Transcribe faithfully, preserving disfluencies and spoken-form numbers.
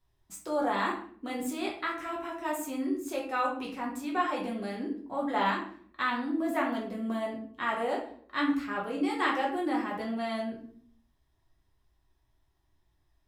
स्ट'रआ मोनसे आखा-फाखासिन चेकआउट बिखान्थि बाहायदोंमोन अब्ला आं मोजां मोनदोंमोन आरो आं थाबैनो नागारबोनो हादोंमोन।